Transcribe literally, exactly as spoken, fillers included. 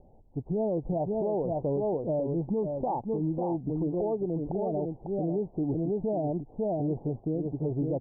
The pianos half slower, so uh, there's no stop when you go between organ and piano. In an instant, when you can, you can listen to it because we've got